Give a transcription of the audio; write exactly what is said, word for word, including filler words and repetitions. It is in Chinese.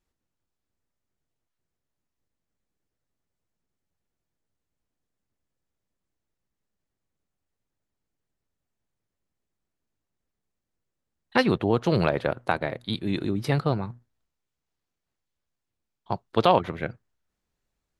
它有多重来着？大概一有有有一千克吗？哦，不到是不是？